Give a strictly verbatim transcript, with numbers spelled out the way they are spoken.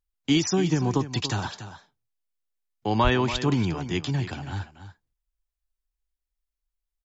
急いで戻ってきた。お前を一人にはできないからな。